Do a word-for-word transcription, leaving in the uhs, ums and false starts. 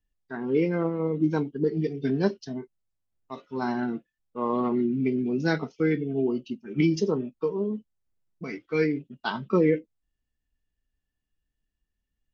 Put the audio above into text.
cái ờ, đi ra một cái bệnh viện gần nhất chẳng hạn, hoặc là ờ, mình muốn ra cà phê mình ngồi thì phải đi chắc là cỡ bảy cây tám cây ấy.